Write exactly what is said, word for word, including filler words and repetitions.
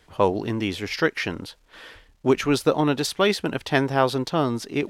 hole in these restrictions, which was that on a displacement of ten thousand tons, it